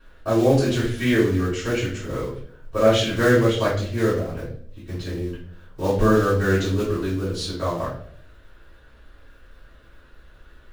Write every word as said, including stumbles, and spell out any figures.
"I won't interfere with your treasure trove, but I should very much like to hear about it," he continued, while Berger very deliberately lit a cigar.